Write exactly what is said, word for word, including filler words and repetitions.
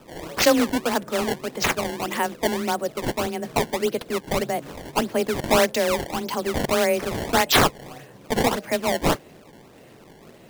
So many people have grown up with this film and have been in love with this thing, and the fact that we get to be a part of it and play these characters and tell these stories is such, it's such a privilege.